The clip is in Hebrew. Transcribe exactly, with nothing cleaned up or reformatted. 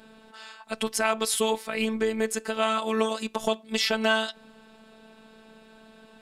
התוצאה בסוף, האם באמת זה קרה או לא, היא פחות משנה.